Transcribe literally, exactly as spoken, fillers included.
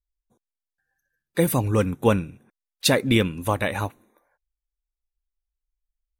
Cái vòng luẩn quẩn, chạy điểm vào đại học.